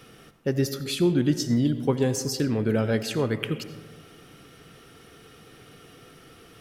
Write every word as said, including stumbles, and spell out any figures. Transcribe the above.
La destruction de l'éthynyle provient essentiellement de la réaction avec l'oxygène.